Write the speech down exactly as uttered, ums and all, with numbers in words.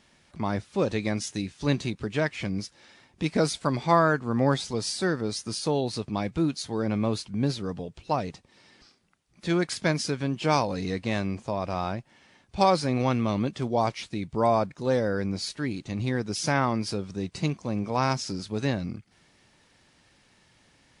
my foot against the flinty projections, because from hard remorseless service the soles of my boots were in a most miserable plight. Too expensive and jolly, again thought I, pausing one moment to watch the broad glare in the street, and hear the sounds of the tinkling glasses within.